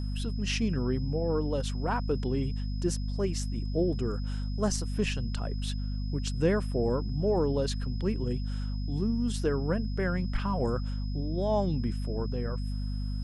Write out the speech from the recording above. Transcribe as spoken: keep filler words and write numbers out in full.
of machinery more or less rapidly displace the older, less efficient types, which therefore, more or less completely, lose their rent-bearing power long before they are